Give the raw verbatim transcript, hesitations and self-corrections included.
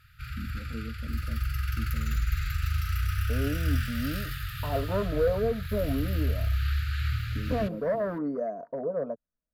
Algo nuevo en tu vida. Pandoria. O bueno, la